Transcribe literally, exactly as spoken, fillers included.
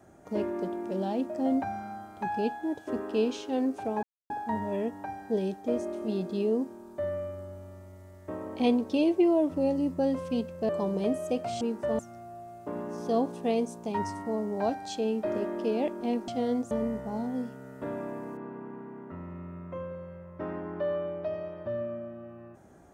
click the bell icon to get notification from our latest video, and give your valuable feedback comment section. So friends, thanks for watching. Take care and bye.